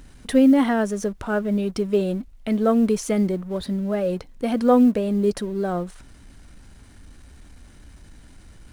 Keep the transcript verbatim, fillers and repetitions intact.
Between the houses of Parvenu Devine and long-descended Wotton Wade there had long been little love.